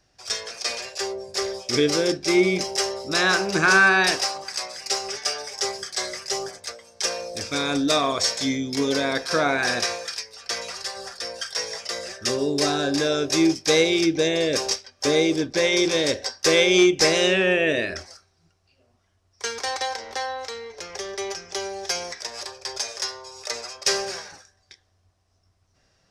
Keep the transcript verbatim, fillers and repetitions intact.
River deep, mountain high. If I lost you, would I cry? Oh, I love you, baby, baby, baby, baby.